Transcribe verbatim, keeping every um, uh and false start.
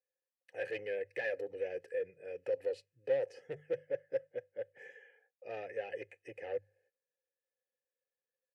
Hij ging uh, keihard onderuit en uh, dat was dat. uh, ja, ik, ik hou...